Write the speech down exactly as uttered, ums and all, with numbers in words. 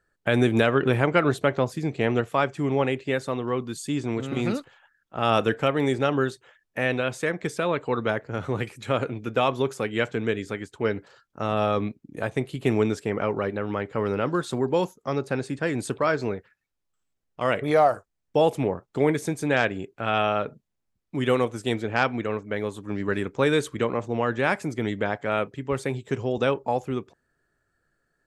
And they've never, they haven't gotten respect all season, Cam. They're five two and one A T S on the road this season, which mm-hmm. means uh, they're covering these numbers. And uh, Sam Cassell at quarterback, uh, like John, the Dobbs looks like, you have to admit, he's like his twin. Um, I think he can win this game outright, never mind covering the numbers. So we're both on the Tennessee Titans, surprisingly. All right. We are. Baltimore, going to Cincinnati. Uh, we don't know if this game's going to happen. We don't know if the Bengals are going to be ready to play this. We don't know if Lamar Jackson's going to be back. Uh, people are saying he could hold out all through the